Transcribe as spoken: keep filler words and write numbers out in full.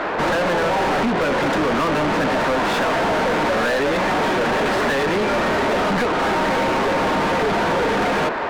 Terminal, you welcome to a London twenty-four show. Ready, steady, go!